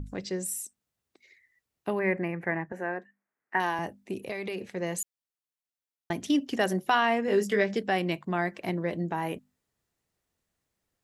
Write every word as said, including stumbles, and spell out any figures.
which is a weird name for an episode. Uh, the air date for this, nineteenth, two thousand five. It was directed by Nick Mark and written by